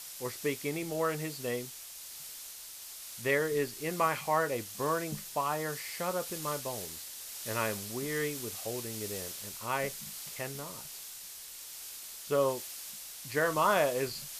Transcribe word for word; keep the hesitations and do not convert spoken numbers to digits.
or speak any more in his name, there is in my heart a burning fire shut up in my bones, and I am weary with holding it in, and I cannot. So Jeremiah is